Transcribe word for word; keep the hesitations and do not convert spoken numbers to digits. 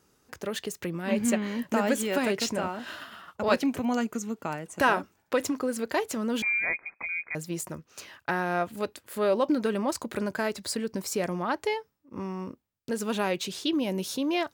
трошки сприймається Мгм, та, є таке, небезпечно. та. А От, потім помаленьку звикається, та, так? потім, коли звикається, воно вже звісно. Е, от в лобну долю мозку проникають абсолютно всі аромати, м, незважаючи хімія, не хімія,